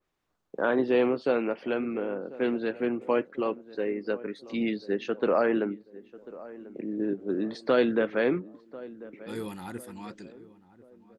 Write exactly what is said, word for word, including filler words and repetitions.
يعني زي مثلا افلام فيلم زي فيلم فايت كلاب، زي ذا برستيج، زي شاتر ايلاند، ال- الستايل ده فاهم. ايوه انا عارف انواع